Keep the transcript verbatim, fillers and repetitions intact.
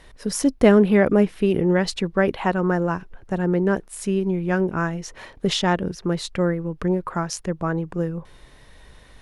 So sit down here at my feet and rest your bright head on my lap, that I may not see in your young eyes the shadows my story will bring across their bonny blue.